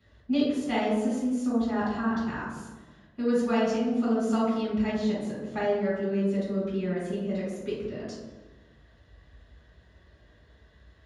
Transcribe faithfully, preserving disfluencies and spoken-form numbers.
Next day, Sissy sought out Harthouse, who was waiting, full of sulky impatience at the failure of Louisa to appear as he had expected.